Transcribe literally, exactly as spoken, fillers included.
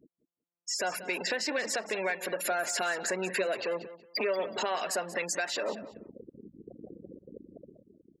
stuff being, especially when it's stuff being read for the first time, because then you feel like you're you're part of something special.